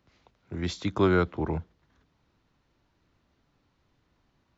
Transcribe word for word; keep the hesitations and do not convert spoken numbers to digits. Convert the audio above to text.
ввести клавиатуру